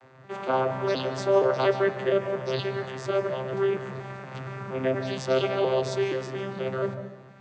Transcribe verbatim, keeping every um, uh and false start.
Stop listening solar hybrid kit from Energy seven on the reef. Energy seven L L C is the inventor.